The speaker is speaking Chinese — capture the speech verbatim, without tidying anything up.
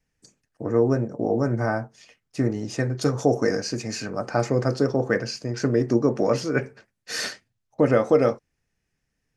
我说问我问他，就你现在最后悔的事情是什么？他说他最后悔的事情是没读个博士，或者或者